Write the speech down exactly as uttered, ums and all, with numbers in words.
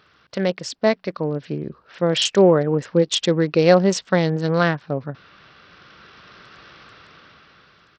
to make a spectacle of you for a story with which to regale his friends and laugh over.